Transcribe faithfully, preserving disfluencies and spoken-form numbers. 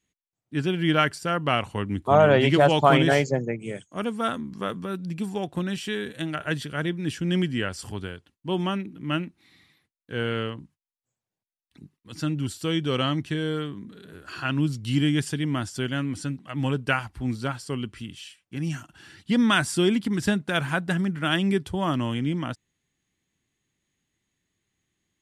یه ذره ریلکس‌تر برخورد میکنه. آره دیگه واکنش زندگیه. آره و, و, و دیگه واکنش عجیب غریب نشون نمیدی از خودت. با من من مثلا دوستایی دارم که هنوز گیر یه سری مسائل مثلا مال ده پونزده سال پیش، یعنی یه مسائلی که مثلا در حد همین رنگ تو انا، یعنی مس...